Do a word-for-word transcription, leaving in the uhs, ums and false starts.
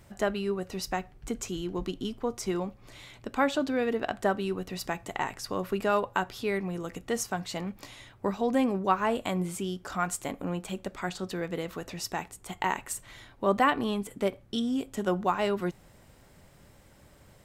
w with respect to t will be equal to the partial derivative of w with respect to x. Well, if we go up here and we look at this function, we're holding y and z constant when we take the partial derivative with respect to x. Well, that means that e to the y over